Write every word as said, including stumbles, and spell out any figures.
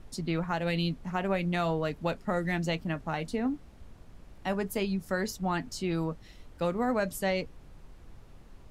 to do? How do I need, how do I know like what programs I can apply to? I would say you first want to go to our website,